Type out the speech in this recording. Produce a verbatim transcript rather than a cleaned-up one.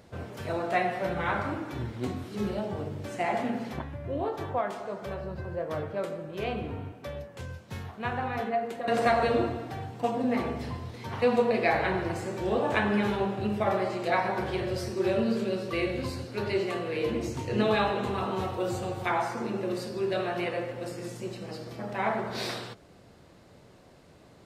Ela está em formato uhum. de meia lua, certo? O outro corte que nós vamos fazer agora, que é o do biênio, nada mais é do que ela está pelo comprimento. Então eu vou pegar a minha cebola, a minha mão em forma de garra, porque eu estou segurando os meus dedos, protegendo eles. Não é uma, uma posição fácil, então eu seguro da maneira que você se sente mais confortável.